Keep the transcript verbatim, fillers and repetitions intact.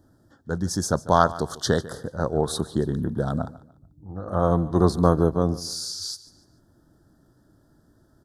But this is a part of Czech uh, also here in Ljubljana. A rozmawia pan z